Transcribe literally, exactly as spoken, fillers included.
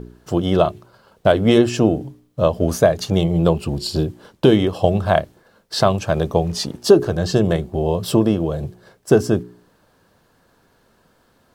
服伊朗来约束呃胡塞青年运动组织对于红海商船的攻击，这可能是美国苏利文这次